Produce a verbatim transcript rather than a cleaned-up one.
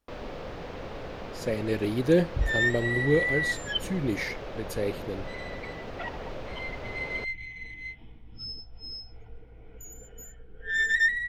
Seine Rede kann man nur als zynisch bezeichnen.